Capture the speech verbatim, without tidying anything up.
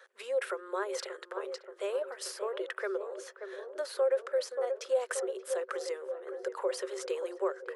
Viewed from my standpoint, they are sordid criminals. The sort of person that T X meets, I presume, in the course of his daily work.